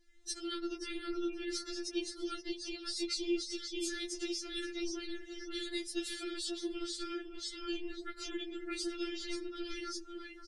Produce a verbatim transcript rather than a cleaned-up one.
Recording the rest of the